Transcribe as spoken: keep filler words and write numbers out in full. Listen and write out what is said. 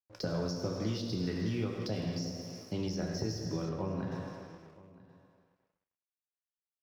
uh, was published in the New York Times and is accessible online.